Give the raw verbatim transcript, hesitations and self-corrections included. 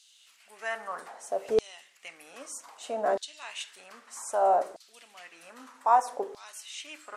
guvernul să fie demis și în același timp să urmărim pas cu pas și